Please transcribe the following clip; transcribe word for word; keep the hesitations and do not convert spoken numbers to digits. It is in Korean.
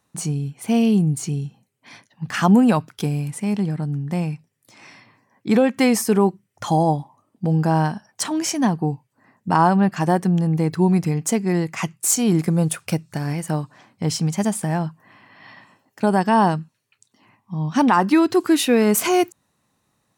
지, 새해인지 좀 감흥이 없게 새해를 열었는데 이럴 때일수록 더 뭔가 청신하고 마음을 가다듬는 데 도움이 될 책을 같이 읽으면 좋겠다 해서 열심히 찾았어요. 그러다가 어, 한 라디오 토크쇼에 새해